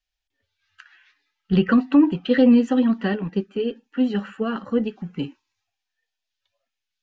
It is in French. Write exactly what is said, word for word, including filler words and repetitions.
Les cantons des Pyrénées orientales ont été plusieurs fois redécoupés.